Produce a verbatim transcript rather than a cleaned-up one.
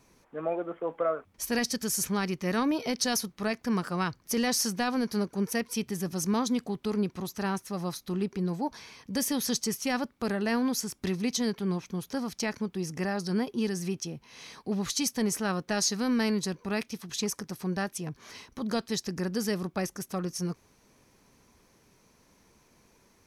не могат да се оправят. Срещата с младите роми е част от проекта Махала, целящ създаването на концепциите за възможни културни пространства в Столипиново да се осъществяват паралелно с привличането на общността в тяхното изграждане и развитие. Обобщи Станислава Ташева, мениджър проекти в Общинската фондация, подготвяща града за Европейска столица на